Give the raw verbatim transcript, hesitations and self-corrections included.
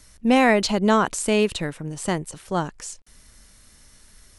Marriage had not saved her from the sense of flux.